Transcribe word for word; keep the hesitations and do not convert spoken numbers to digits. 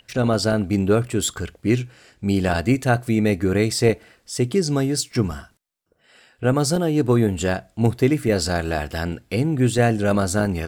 Ramazan bin dört yüz kırk bir, miladi takvime göre ise sekiz Mayıs Cuma. Ramazan ayı boyunca muhtelif yazarlardan en güzel Ramazan